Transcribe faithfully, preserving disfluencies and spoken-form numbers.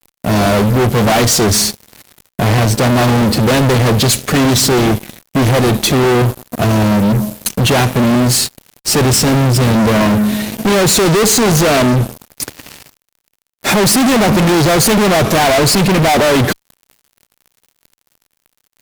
uh, group of ISIS uh, has done not only to them. They had just previously beheaded two um, Japanese citizens, and uh, you know, so this is. Um, I was thinking about the news. I was thinking about that. I was thinking about our